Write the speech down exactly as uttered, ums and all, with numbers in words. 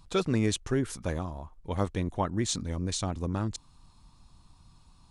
certainly is proof that they are, or have been quite recently, on this side of the mountain.